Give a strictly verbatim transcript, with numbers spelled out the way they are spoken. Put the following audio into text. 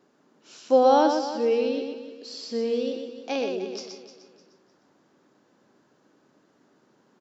four three three eight.